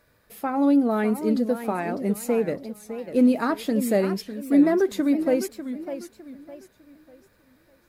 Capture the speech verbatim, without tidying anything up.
following lines following into the lines file into and, the save file and save it. In the option in settings, the option remember settings, to replace, remember to replace